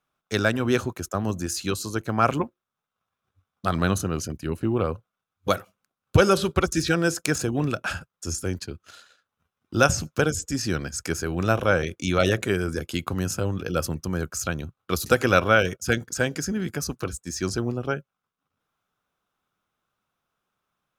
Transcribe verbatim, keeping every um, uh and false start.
el año viejo que estamos deseosos de quemarlo, al menos en el sentido figurado. Bueno, pues las supersticiones que según la... está bien chido. Las supersticiones que según la R A E, y vaya que desde aquí comienza un, el asunto medio extraño. Resulta que la R A E, ¿saben, ¿saben qué significa superstición según la R A E?